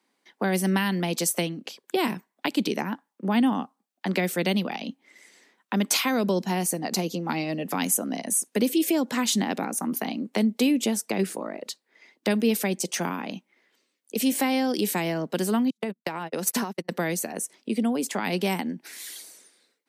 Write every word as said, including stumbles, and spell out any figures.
Whereas a man may just think, yeah, I could do that. Why not? And go for it anyway. I'm a terrible person at taking my own advice on this, but if you feel passionate about something, then do just go for it. Don't be afraid to try. If you fail, you fail, but as long as you don't die or starve in the process, you can always try again.